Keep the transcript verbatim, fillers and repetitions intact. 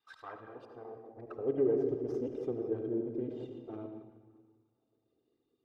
schreibe nicht ein Code-Rest besiegt, sondern der will wirklich ähm,